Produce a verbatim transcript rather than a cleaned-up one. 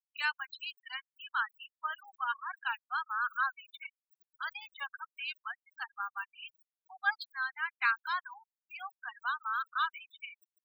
ત્યાં પછી ગ્રંથિમાંથી પરું બહાર કાઢવામાં આવે છે અને જખમને બંધ કરવા માટે ખૂબ જ નાના ટાંકાનો ઉપયોગ કરવામાં આવે છે.